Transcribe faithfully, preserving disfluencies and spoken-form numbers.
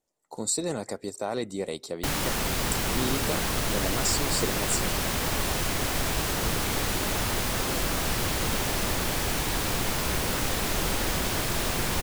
Con sede nella capitale di Reykjavik, milita nella massima serie nazionale.